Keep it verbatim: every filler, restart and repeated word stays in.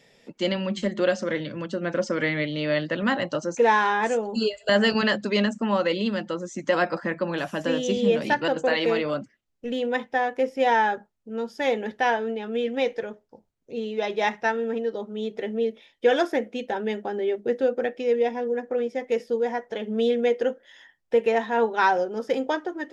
tiene mucha altura sobre el- muchos metros sobre el nivel del mar. Entonces, Claro, si estás en una, tú vienes como de Lima, entonces sí te va a coger como la falta de sí, oxígeno y vas a exacto, estar ahí porque moribundo. Lima está que sea, no sé, no está ni a mil metros y allá está, me imagino, dos mil, tres mil. Yo lo sentí también cuando yo estuve por aquí de viaje a algunas provincias que subes a tres mil metros, te quedas ahogado. No sé, ¿en cuántos metros